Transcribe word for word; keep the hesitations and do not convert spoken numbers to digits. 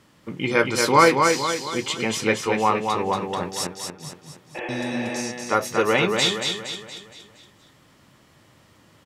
You have the slides, which you can select from one to one twenty. And that's the range.